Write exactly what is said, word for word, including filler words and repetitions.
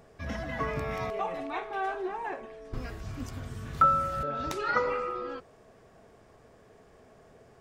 Look at my mom, look.